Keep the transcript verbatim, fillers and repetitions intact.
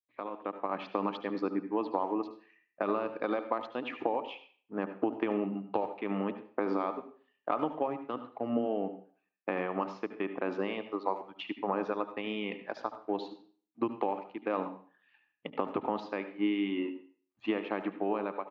aquela outra parte, então nós temos ali duas válvulas. Ela, ela é bastante forte, né, por ter um torque muito pesado. Ela não corre tanto como é, uma C P trezentos, algo do tipo, mas ela tem essa força do torque dela. Então tu consegue viajar de boa, ela é